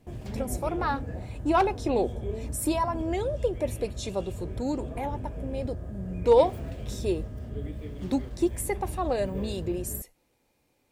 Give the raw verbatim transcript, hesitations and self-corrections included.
transformar. E olha que louco, se ela não tem perspectiva do futuro, ela tá com medo do quê? Do que que você tá falando, Miglis?